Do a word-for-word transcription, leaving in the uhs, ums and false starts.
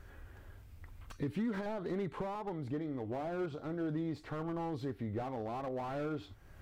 If you have any problems getting the wires under these terminals, if you got a lot of wires,